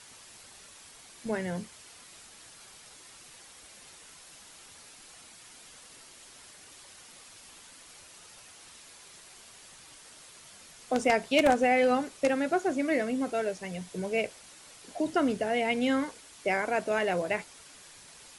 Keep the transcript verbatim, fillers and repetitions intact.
Bueno, o sea, quiero hacer algo, pero me pasa siempre lo mismo todos los años, como que justo a mitad de año te agarra toda la vorágine.